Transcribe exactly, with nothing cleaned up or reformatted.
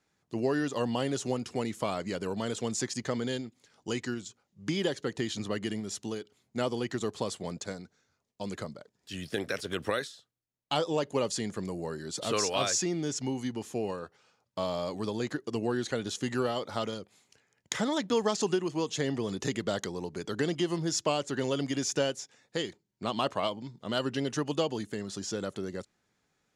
The Warriors are minus one twenty-five. Yeah, they were minus one sixty coming in. Lakers beat expectations by getting the split. Now the Lakers are plus one ten on the comeback. Do you think that's a good price? I like what I've seen from the Warriors. So I've, do I. I've seen this movie before uh, where the Lakers, the Warriors kind of just figure out how to, kind of like Bill Russell did with Wilt Chamberlain, to take it back a little bit. They're going to give him his spots. They're going to let him get his stats. Hey, not my problem. I'm averaging a triple-double, he famously said after they got